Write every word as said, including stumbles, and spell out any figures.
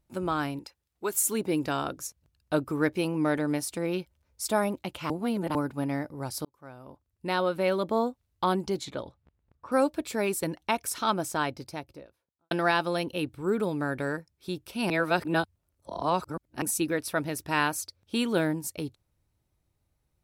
The Mind with Sleeping Dogs, a gripping murder mystery starring Academy Award winner Russell Crowe. Now available on digital. Crowe portrays an ex-homicide detective unraveling a brutal murder. He can't and secrets from his past. He learns a